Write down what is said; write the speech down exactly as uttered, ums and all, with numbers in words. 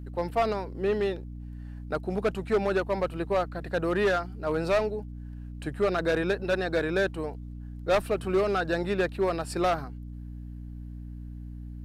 Kwa mfano mimi nakumbuka tukio moja kwamba tulikuwa katika doria na wenzangu tukiwa na gari ndani ya gari letu, ghafla tuliona jangili akiwa na silaha.